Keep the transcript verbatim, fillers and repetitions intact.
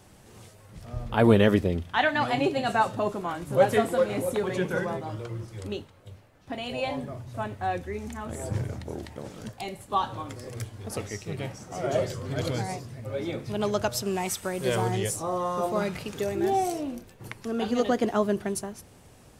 Um, I win everything. I don't know anything about Pokemon, so what's that's also me assuming what's your third? Well known. Me. Panadian, fun, uh, Greenhouse, and Spot Monster. That's okay, kid. Okay. All right. All right. What about you? I'm going to look up some nice braid designs yeah, um, before I keep doing this. Yay. I'm going to make I'm you look like an elven princess.